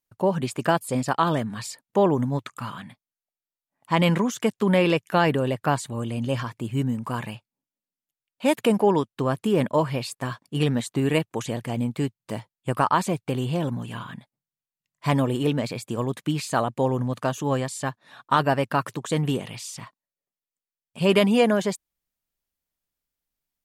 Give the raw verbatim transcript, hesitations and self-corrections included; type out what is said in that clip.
Kohdisti katseensa alemmas, polun mutkaan. Hänen ruskettuneille kaidoille kasvoilleen lehahti hymyn kare. Hetken kuluttua tien ohesta ilmestyi reppuselkäinen tyttö, joka asetteli helmojaan. Hän oli ilmeisesti ollut pissalla polun mutkan suojassa agavekaktuksen vieressä. Heidän hienoisesta